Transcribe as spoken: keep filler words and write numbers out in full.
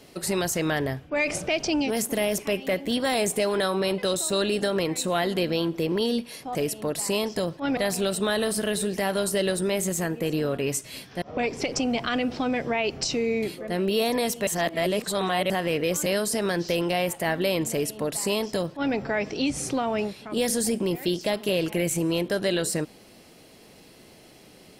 próxima semana. Nuestra expectativa es de un aumento sólido mensual de veinte mil, seis por ciento, tras los malos resultados de los meses anteriores. También esperamos que el exomarca de deseo se mantenga estable en seis por ciento. Y eso significa que el crecimiento de los empleos